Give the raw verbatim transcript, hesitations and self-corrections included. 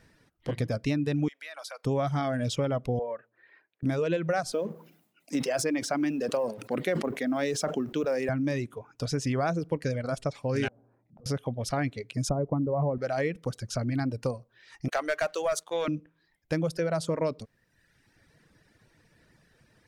porque te atienden muy bien. O sea, tú vas a Venezuela por... Me duele el brazo y te hacen examen de todo. ¿Por qué? Porque no hay esa cultura de ir al médico. Entonces, si vas es porque de verdad estás jodido. Entonces, como saben que quién sabe cuándo vas a volver a ir, pues te examinan de todo. En cambio, acá tú vas con... Tengo este brazo roto.